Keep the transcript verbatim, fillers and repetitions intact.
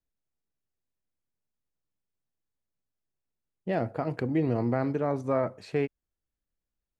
Ya kanka bilmiyorum, ben biraz daha şey